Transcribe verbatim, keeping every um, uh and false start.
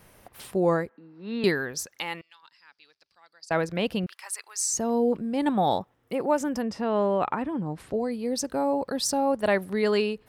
for years and not happy with the progress I was making because it was so minimal. It wasn't until, I don't know, four years ago or so that I really